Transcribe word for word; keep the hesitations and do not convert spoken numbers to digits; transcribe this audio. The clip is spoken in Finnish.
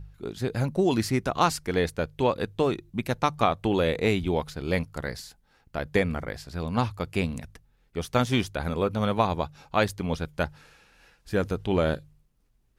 se, hän kuuli siitä askeleesta, että, tuo, että toi, mikä takaa tulee, ei juokse lenkkareissa tai tennareissa. Siellä on nahkakengät. Jostain syystä hänellä oli tämmöinen vahva aistimus, että sieltä tulee